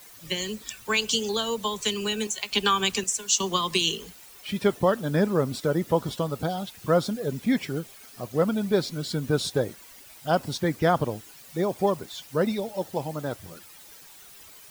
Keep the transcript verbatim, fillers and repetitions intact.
been ranking low both in women's economic and social well-being. She took part in an interim study focused on the past, present, and future of women in business in this state. At the state capitol, Dale Forbes, Radio Oklahoma Network.